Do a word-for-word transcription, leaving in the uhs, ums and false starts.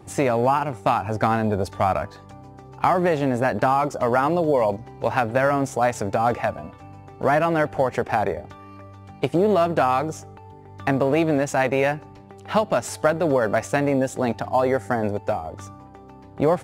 See, a lot of thought has gone into this product. Our vision is that dogs around the world will have their own slice of dog heaven, right on their porch or patio. If you love dogs and believe in this idea, help us spread the word by sending this link to all your friends with dogs. Your